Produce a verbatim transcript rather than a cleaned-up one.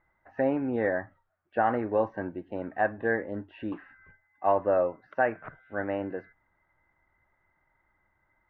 Same year, Johnny Wilson became editor-in-chief, although Seitz remained as